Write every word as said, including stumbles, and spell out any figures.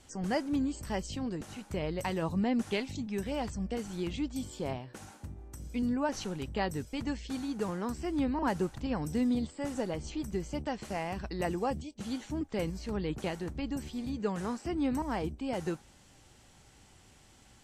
son administration de tutelle, alors même qu'elle figurait à son casier judiciaire. Une loi sur les cas de pédophilie dans l'enseignement adoptée en deux mille seize à la suite de cette affaire, la loi dite Villefontaine sur les cas de pédophilie dans l'enseignement a été adoptée.